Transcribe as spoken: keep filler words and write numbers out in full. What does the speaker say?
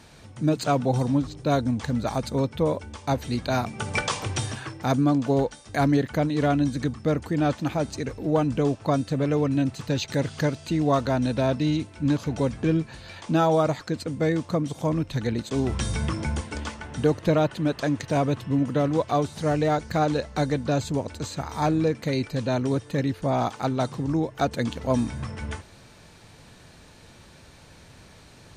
መጻቦ ሆርሙዝ ዳግም ከምዝዓጸወቶ ኣፍሊጣ ኣብ መንጎ ኣሜሪካን ኢራንን ዝግበር ኩናት ንሓፂር እዋን ደው እኳ እንተበለ ወነንቲ ተሽከርከርቲ ዋጋ ነዳዲ ንኽጎድል ንኣዋርሕ ክጽበዩ ከም ዝኾኑ ተገሊጹ ዶክተራት መጠን ክታበት ብምጉዳሉ ኣውስትራልያ ካልእ ኣገዳሲ ወቕቲ ሰዓል ከይተዳልወት ተሪፋ ኣላ ክብሉ ኣጠንቂቖም